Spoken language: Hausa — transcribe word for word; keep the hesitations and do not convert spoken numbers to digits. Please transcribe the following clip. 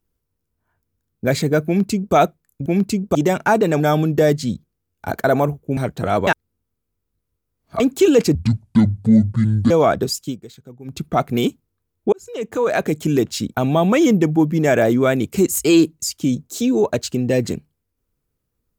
Ga shiga Pumptic Park, Pumptic Park gidan adana namun daji a ƙaramar hukumar Taraba. An killace duk dabbobin yawa da suke ga shiga Pumptic Park ne? Wasu ne kawai aka killace, amma manyan dabbobi na rayuwa ne kai tsaye suke kiwo a cikin dajin.